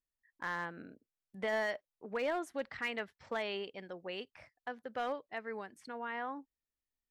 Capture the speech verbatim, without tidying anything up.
Um, the whales would kind of play in the wake of the boat every once in a while.